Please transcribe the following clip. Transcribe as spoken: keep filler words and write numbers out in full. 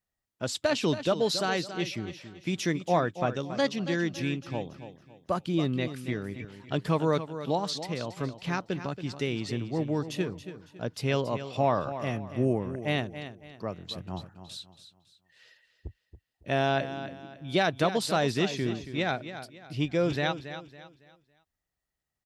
A special double-sized issue featuring art by the legendary Gene Colan. Bucky and Nick Fury uncover a lost tale from Cap and Bucky's days in World War Two, a tale of horror and war and brothers in arms. Uh, yeah, double-sized issue. Yeah, he goes out.